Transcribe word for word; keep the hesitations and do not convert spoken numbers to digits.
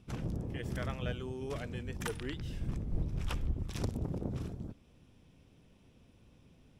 Okay, sekarang lalu underneath the bridge.